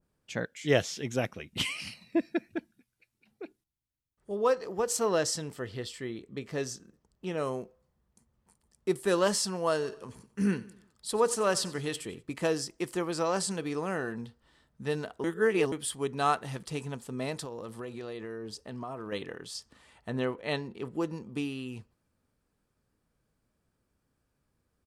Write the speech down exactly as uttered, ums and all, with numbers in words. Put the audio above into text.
church. Yes, exactly. Well, what what's the lesson for history? Because, you know, if the lesson was... so what's the lesson for history? Because if there was a lesson to be learned, then liturgical groups would not have taken up the mantle of regulators and moderators. And there, and it wouldn't be...